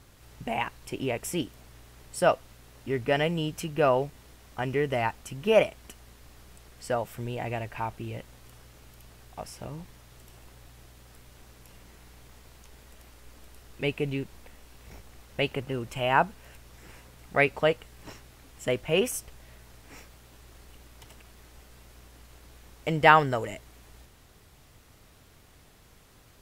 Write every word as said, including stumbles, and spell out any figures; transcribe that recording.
bat to E X E. So you're gonna need to go under that to get it. So for me, I gotta copy it also. Make a new make a new tab. Right click, say paste, and download it.